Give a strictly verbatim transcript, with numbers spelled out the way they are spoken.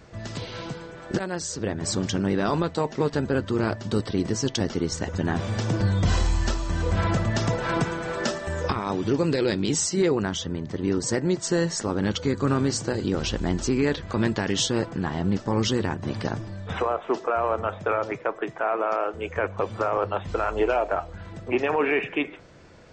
Danas vreme sunčano i veoma toplo, temperatura do trideset četiri stepena. A u drugom delu emisije, u našem intervjuu sedmice, slovenački ekonomista Jože Menciger komentariše najamni položaj radnika. Sva su prava na strani kapitala, nikakva prava na strani rada. I ne možeš ti